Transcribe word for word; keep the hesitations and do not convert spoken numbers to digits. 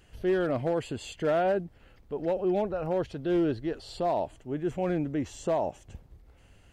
fear in a horse's stride, but what we want that horse to do is get soft. We just want him to be soft.